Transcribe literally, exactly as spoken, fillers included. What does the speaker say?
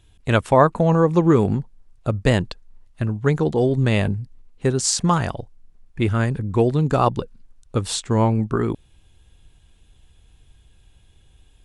In a far corner of the room, a bent and wrinkled old man hid a smile behind a golden goblet of strong brew.